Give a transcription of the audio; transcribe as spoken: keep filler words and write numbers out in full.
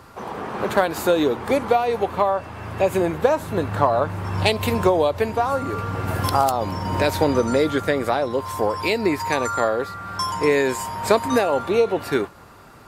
I'm trying to sell you a good, valuable car that's an investment car and can go up in value. Um, that's one of the major things I look for in these kind of cars, is something that will be able to